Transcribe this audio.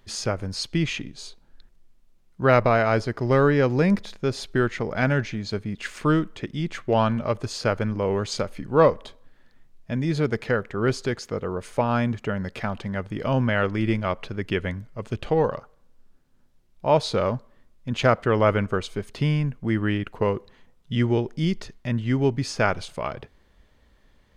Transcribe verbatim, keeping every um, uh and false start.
seven species. Rabbi Isaac Luria linked the spiritual energies of each fruit to each one of the seven lower Sefirot, and these are the characteristics that are refined during the counting of the Omer leading up to the giving of the Torah. Also, in chapter eleven, verse fifteen, we read, quote, "You will eat and you will be satisfied."